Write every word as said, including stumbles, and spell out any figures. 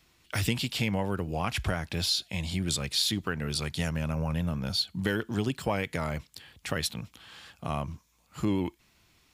I think he came over to watch practice, and he was like super into it. He was like, yeah, man, I want in on this. Very, really quiet guy, Tristan, um, who